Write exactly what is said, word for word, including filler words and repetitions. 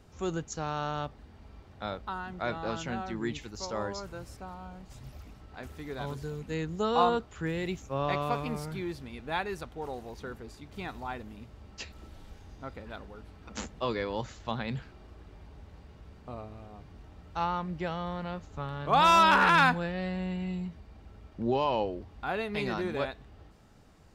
For the top. Uh, I, I was trying to do reach for the stars. For the stars. I figured that Although was... they look um, pretty far. Like, fucking excuse me. That is a portable surface. You can't lie to me. Okay, that'll work. Okay, well, fine. Uh... I'm gonna find ah! my way. Whoa. I didn't mean Hang to on. do that. What?